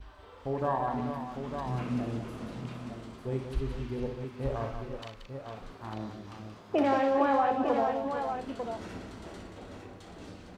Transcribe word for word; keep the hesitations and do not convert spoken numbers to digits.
Hold on, hold on. Wait till you get it. Hit our, hit our, hit our time. You know, I want a lot of people. I want a lot of people.